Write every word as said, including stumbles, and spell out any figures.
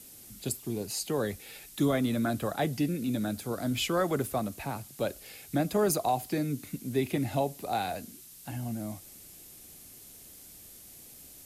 just through this story. Do I need a mentor? I didn't need a mentor. I'm sure I would have found a path, but mentors often, they can help, uh, I don't know,